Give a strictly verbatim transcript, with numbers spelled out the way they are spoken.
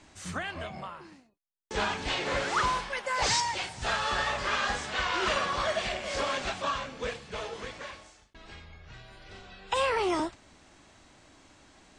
friend of mine. Open the head! It's our house now! Join the fun with no regrets. Ariel!